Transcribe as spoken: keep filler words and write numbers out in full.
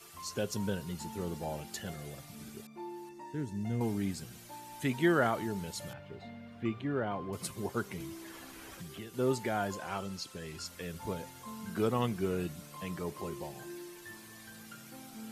Stetson Bennett needs to throw the ball at ten or eleven. There's no reason. Figure out your mismatches. Figure out what's working. Get those guys out in space and put good on good and go play ball.